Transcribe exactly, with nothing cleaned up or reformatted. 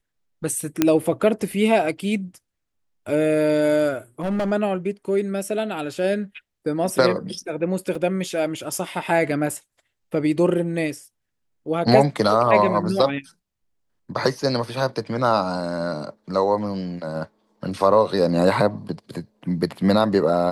بس لو فكرت فيها اكيد آه هم منعوا البيتكوين مثلا علشان في مصر هنا سبب. بيستخدموه استخدام مش مش اصح حاجة مثلا، فبيضر الناس، وهكذا ممكن كل حاجة اه، آه، ممنوعة يعني. بالظبط. بحس ان مفيش حاجه بتتمنع آه، لو هو من آه، من فراغ يعني. اي حاجه بت- بت- بتتمنع بيبقى